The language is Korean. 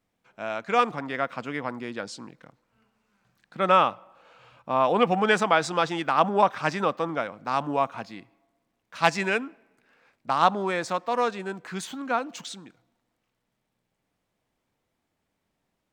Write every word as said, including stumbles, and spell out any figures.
에, 그러한 관계가 가족의 관계이지 않습니까? 그러나 아, 오늘 본문에서 말씀하신 이 나무와 가지는 어떤가요? 나무와 가지. 가지는 나무에서 떨어지는 그 순간 죽습니다.